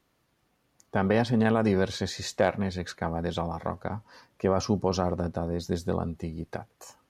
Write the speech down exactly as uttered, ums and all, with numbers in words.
També assenyala diverses cisternes excavades a la roca que va suposar datades des de l'antiguitat.